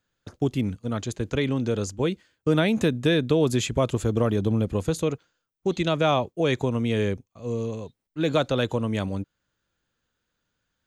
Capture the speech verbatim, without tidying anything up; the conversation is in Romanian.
Putin în aceste trei luni de război. Înainte de douăzeci și patru februarie, domnule profesor, Putin avea o economie uh, legată la economia mondială.